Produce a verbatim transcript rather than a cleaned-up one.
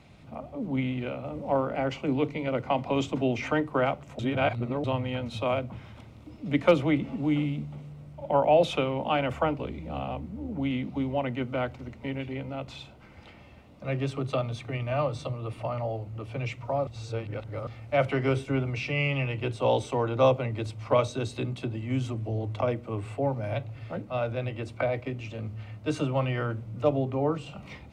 Uh, we uh, are actually looking at a compostable shrink wrap for the on the inside, because we we are also I N A friendly. Um, we we want to give back to the community, and that's. And I guess what's on the screen now is some of the final, the finished products that you got. After it goes through the machine and it gets all sorted up and it gets processed into the usable type of format, right. uh, then it gets packaged. And this is one of your double doors?